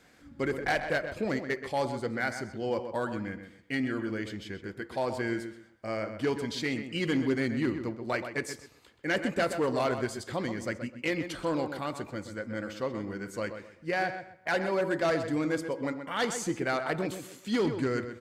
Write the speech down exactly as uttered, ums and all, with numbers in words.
But if at that point it causes a massive blow-up argument in your relationship, if it causes uh, guilt and shame even within you, the, like it's, and I think that's where a lot of this is coming, is like the internal consequences that men are struggling with. It's like, yeah, I know every guy's doing this, but when I seek it out, I don't feel good